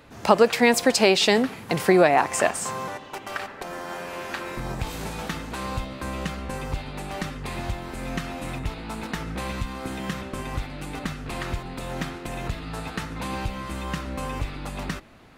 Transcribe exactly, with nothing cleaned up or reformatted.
public transportation, and freeway access.